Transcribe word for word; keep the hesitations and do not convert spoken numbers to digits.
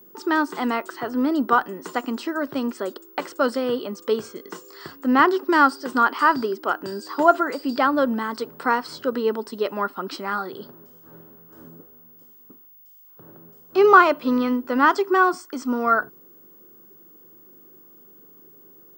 Mouse M X has many buttons that can trigger things like expose and spaces. The Magic Mouse does not have these buttons, however, if you download Magic Prefs, you'll be able to get more functionality. In my opinion, the Magic Mouse is more